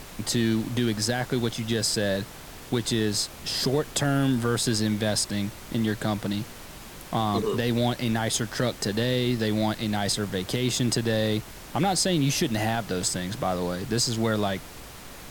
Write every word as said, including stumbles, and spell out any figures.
to do exactly what you just said, which is short-term versus investing in your company. Um, mm-hmm. They want a nicer truck today. They want a nicer vacation today. I'm not saying you shouldn't have those things, by the way. This is where, like,